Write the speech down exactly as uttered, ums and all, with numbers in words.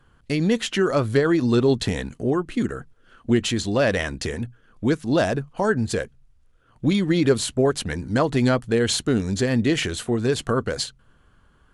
A mixture of very little tin or pewter, which is lead and tin, with lead hardens it. We read of sportsmen melting up their spoons and dishes for this purpose.